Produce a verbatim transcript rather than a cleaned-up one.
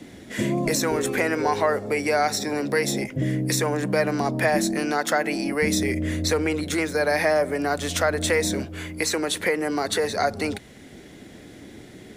It's so much pain in my heart, but yeah, I still embrace it. It's so much bad in my past, and I try to erase it. So many dreams that I have, and I just try to chase them. It's so much pain in my chest, I think